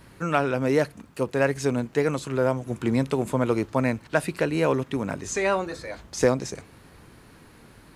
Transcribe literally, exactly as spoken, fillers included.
Las medidas cautelares que se nos entregan, nosotros le damos cumplimiento conforme a lo que disponen la Fiscalía o los tribunales. Sea donde sea. Sea donde sea.